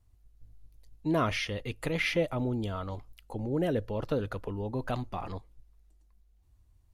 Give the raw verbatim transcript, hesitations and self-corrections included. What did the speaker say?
Nasce e cresce a Mugnano, comune alle porte del capoluogo campano.